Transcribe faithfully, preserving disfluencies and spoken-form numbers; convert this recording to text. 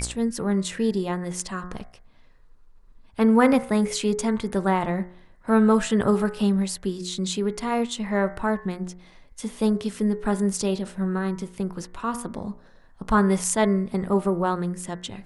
remonstrance or entreaty on this topic. And when at length she attempted the latter, her emotion overcame her speech, and she retired to her apartment to think, if in the present state of her mind to think was possible, upon this sudden and overwhelming subject.